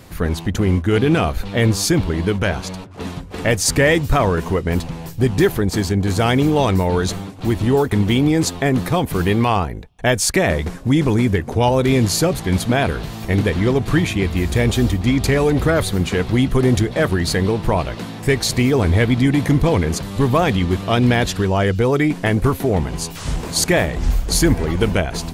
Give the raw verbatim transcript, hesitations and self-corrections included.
difference between good enough and simply the best. At Skag Power Equipment, the difference is in designing lawnmowers with your convenience and comfort in mind. At Skag, we believe that quality and substance matter, and that you'll appreciate the attention to detail and craftsmanship we put into every single product. Thick steel and heavy-duty components provide you with unmatched reliability and performance. Skag, simply the best.